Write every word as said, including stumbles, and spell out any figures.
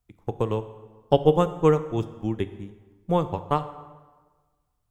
শিক্ষকসকলক অপমান কৰা পোষ্টবোৰ দেখি মই হতাশ।